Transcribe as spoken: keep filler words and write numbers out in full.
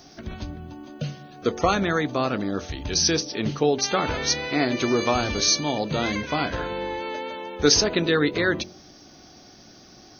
The primary bottom air feed assists in cold startups and to revive a small dying fire. The secondary air